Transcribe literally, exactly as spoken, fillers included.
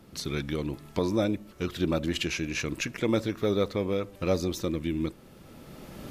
z regionu Poznań, który ma dwieście sześćdziesiąt trzy kilometry kwadratowe. Razem stanowimy